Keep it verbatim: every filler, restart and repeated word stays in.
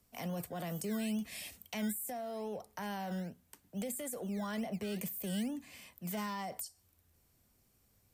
and with what I'm doing. And so um, this is one big thing that